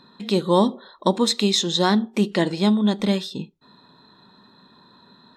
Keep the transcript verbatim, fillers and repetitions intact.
Κι εγώ, όπως και η Σουζάν, τη καρδιά μου να τρέχει.